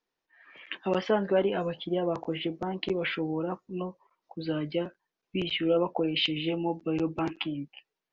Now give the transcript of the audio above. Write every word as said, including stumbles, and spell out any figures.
Abasanzwe ari abakiriya ba Cogebanque bashobora no kuzajya bishyura bakoresheje Mobile Banking